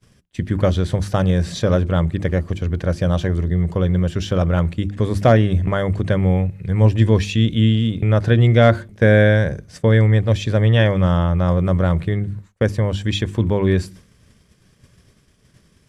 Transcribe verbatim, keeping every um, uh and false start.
ci piłkarze są w stanie strzelać bramki, tak jak chociażby teraz Janaszek w drugim kolejnym meczu strzela bramki. Pozostali mają ku temu możliwości i na treningach te swoje umiejętności zamieniają na, na, na bramki. Kwestią oczywiście w futbolu jest